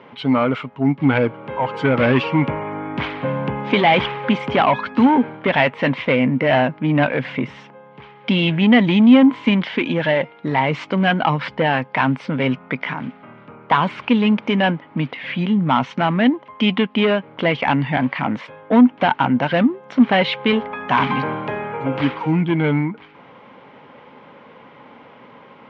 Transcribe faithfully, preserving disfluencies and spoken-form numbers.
emotionale Verbundenheit auch zu erreichen. Vielleicht bist ja auch du bereits ein Fan der Wiener Öffis. Die Wiener Linien sind für ihre Leistungen auf der ganzen Welt bekannt. Das gelingt ihnen mit vielen Maßnahmen, die du dir gleich anhören kannst. Unter anderem zum Beispiel damit. Wo wir Kundinnen